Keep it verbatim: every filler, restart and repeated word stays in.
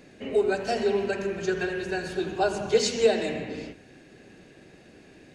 O vatan yolundaki mücadelemizden vazgeçmeyelim.